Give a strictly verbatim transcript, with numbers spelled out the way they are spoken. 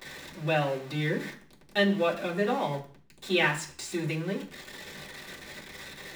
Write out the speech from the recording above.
Well, dear, and what of it all? He asked soothingly.